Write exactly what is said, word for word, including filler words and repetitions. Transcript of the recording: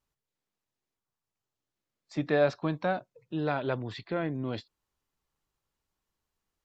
Si te das cuenta, la, la música en nuestro